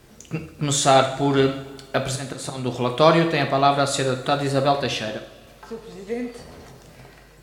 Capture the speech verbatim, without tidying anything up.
Começar por a apresentação do relatório. Tem a palavra a senhora deputada Isabel Teixeira. senhor Presidente,